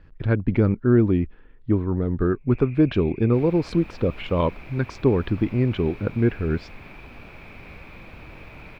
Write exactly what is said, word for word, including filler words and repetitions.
It had begun early, you'll remember, with a vigil in a little sweetstuff shop next door to the Angel at Midhurst.